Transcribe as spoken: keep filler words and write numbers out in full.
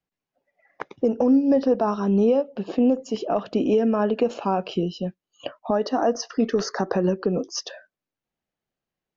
In unmittelbarer Nähe befindet sich auch die ehemalige Pfarrkirche, heute als Friedhofskapelle genutzt.